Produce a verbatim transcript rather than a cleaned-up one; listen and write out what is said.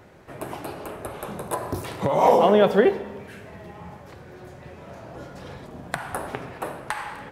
Oh. I only got three?